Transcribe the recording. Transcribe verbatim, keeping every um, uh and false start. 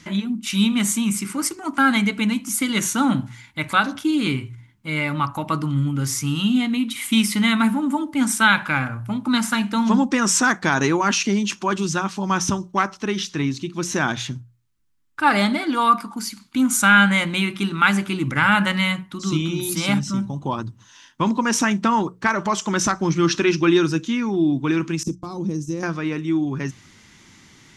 E um time, assim, se fosse montar, né, independente de seleção, é claro que é uma Copa do Mundo, assim, é meio difícil, né? Mas vamos, vamos pensar, cara. Vamos começar, então. Vamos pensar, cara. Eu acho que a gente pode usar a formação quatro três três. O que que você acha? Cara, é melhor que eu consigo pensar, né? Meio aquele, mais equilibrada, né? Tudo, tudo Sim, sim, certo. sim, concordo. Vamos começar então. Cara, eu posso começar com os meus três goleiros aqui: o goleiro principal, o reserva e ali o